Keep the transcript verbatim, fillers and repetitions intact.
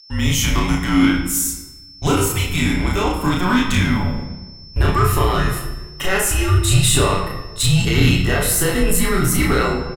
Information on the goods. Let us begin without further ado. Number five, Casio G-Shock G A seven hundred.